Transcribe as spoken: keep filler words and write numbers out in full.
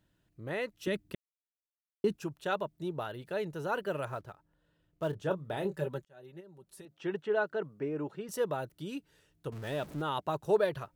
मैं चेक के लिए चुपचाप अपनी बारी का इंतज़ार कर रहा था, पर जब बैंक कर्मचारी ने मुझसे चिड़चिड़ा कर बेरुखी से बात की तो मैं अपना आपा खो बैठा।